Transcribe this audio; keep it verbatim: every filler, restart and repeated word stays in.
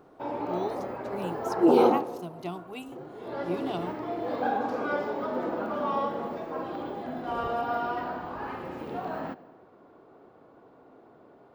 Bold dreams. We have them, don't we? You know.